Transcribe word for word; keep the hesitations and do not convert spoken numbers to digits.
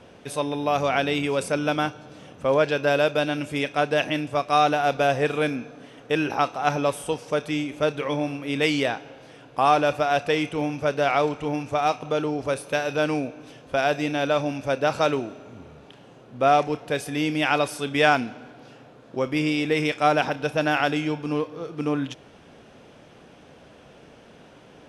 صلى الله عليه وسلم فوجد لبنا في قدح فقال أبا هر الحق أهل الصفة فادعهم إلي. قال فأتيتهم فدعوتهم فأقبلوا فاستأذنوا فأذن لهم فدخلوا. باب التسليم على الصبيان. وبه إليه قال حدثنا علي بن, بن الج...